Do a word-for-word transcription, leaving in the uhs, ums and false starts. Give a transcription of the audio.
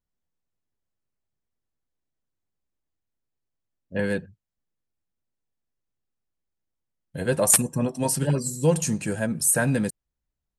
Evet. Evet, aslında tanıtması biraz zor çünkü hem sen de